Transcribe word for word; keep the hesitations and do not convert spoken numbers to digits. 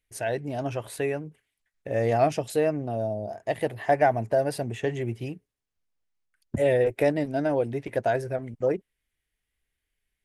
تساعدني انا شخصيا. آه، يعني انا شخصيا آه، اخر حاجه عملتها مثلا بشات جي بي تي، آه، كان ان انا والدتي كانت عايزه تعمل دايت.